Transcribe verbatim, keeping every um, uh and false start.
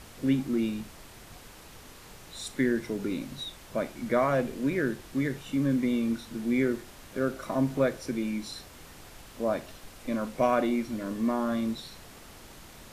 completely spiritual beings. Like God, we are we are human beings. We are there are complexities like in our bodies and our minds